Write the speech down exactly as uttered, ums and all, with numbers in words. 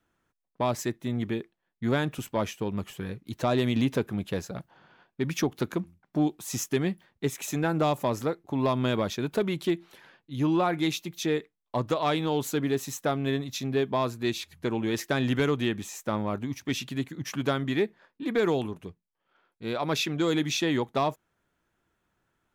Bahsettiğin gibi Juventus başta olmak üzere, İtalya milli takımı keza ve birçok takım bu sistemi eskisinden daha fazla kullanmaya başladı. Tabii ki yıllar geçtikçe adı aynı olsa bile sistemlerin içinde bazı değişiklikler oluyor. Eskiden libero diye bir sistem vardı. üç beş iki'deki üçlüden biri libero olurdu. Ee, ama şimdi öyle bir şey yok. Daha